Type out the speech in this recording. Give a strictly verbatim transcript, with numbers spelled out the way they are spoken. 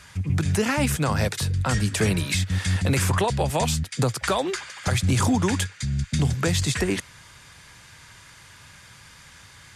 bedrijf nou hebt aan die trainees. En ik verklap alvast, dat kan, als je het niet goed doet, nog best eens tegen.